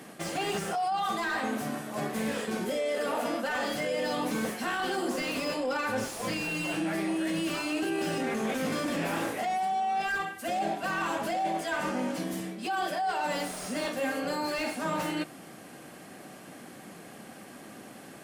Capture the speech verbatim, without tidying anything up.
takes all night. Little by little, I'm losing you, I can see. Yeah, bit by bit, darling, your love is slipping away from me.